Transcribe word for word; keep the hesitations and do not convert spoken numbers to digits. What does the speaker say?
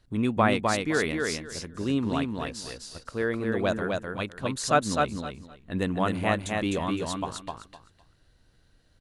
We knew by, we knew by experience, experience that a gleam, gleam like this, this, a clearing, clearing in the weather, weather might come, might come suddenly, suddenly, and then and one then had, one had to be, to on, be the on the spot.